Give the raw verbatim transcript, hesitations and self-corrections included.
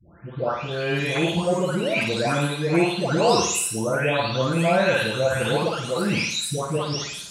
יראו כמו דברים, וגם יראו כגול, אולי גם דברים האלה, שזה החברות החברים,